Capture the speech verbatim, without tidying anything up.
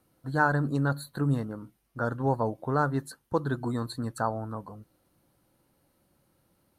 Nad jarem i nad strumieniem — gardłował kulawiec, podrygując niecałą nogą.